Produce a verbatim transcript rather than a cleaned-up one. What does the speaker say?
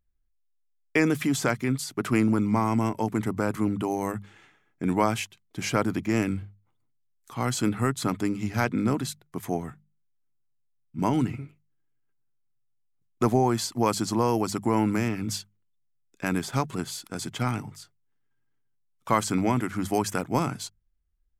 In the few seconds between when Mama opened her bedroom door and rushed to shut it again, Carson heard something he hadn't noticed before. Moaning. The voice was as low as a grown man's and as helpless as a child's. Carson wondered whose voice that was.